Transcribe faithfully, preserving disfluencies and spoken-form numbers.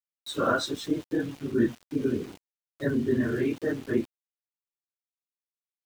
so associated with healing, and venerated by